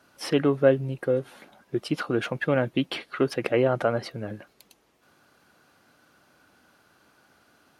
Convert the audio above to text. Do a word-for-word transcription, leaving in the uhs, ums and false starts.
Tselovalnikov, le titre de champion olympique clôt sa carrière internationale.